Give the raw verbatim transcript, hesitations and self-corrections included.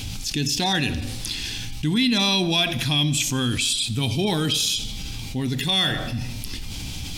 Let's get started. Do we know what comes first, the horse or the cart?